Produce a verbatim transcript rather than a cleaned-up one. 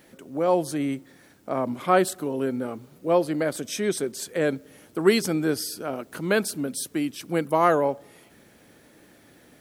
Wellesley um, High School in um, Wellesley, Massachusetts. And the reason this uh, commencement speech went viral,